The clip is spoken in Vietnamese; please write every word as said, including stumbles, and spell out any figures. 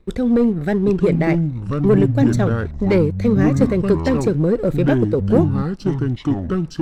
thông minh, văn minh hiện đại, nguồn lực quan trọng để Thanh Hóa trở thành cực tăng trưởng mới ở phía Bắc của Tổ quốc.